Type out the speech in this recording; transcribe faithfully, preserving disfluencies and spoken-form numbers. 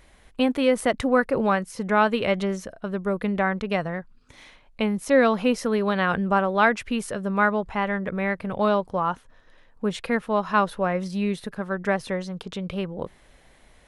Anthea set to work at once to draw the edges of the broken darn together, and Cyril hastily went out and bought a large piece of the marble-patterned American oilcloth, which careful housewives use to cover dressers and kitchen tables.